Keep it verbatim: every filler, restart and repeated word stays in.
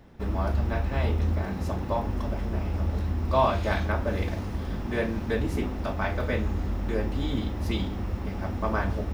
หมอทำนัดให้เป็นการส่องกล้องเข้าไปข้างในครับผมก็จะนับไปเลยเดือนเดือนที่สิบต่อไปก็เป็นเดือนที่สี่นะครับประมาณหก